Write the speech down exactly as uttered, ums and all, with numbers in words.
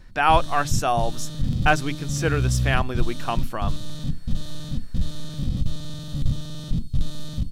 about ourselves as we consider this family that we come from.